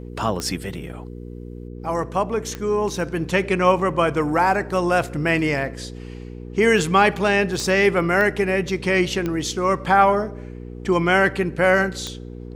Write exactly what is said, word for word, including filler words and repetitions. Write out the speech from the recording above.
Policy Video. Our public schools have been taken over by the radical left maniacs. Here is my plan to save American education and restore power to American parents,